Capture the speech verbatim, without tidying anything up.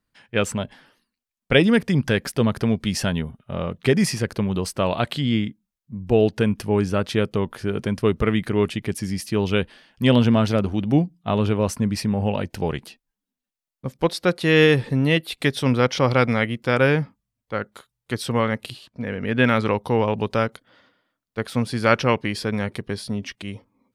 Jasné. Prejdime k tým textom a k tomu písaniu. Kedy si sa k tomu dostal? Aký bol ten tvoj začiatok, ten tvoj prvý krôčik, keď si zistil, že nielen, že máš rád hudbu, ale že vlastne by si mohol aj tvoriť? No v podstate hneď, keď som začal hrať na gitare, tak keď som mal nejakých, neviem, jedenásť rokov alebo tak, tak som si začal písať nejaké pesničky.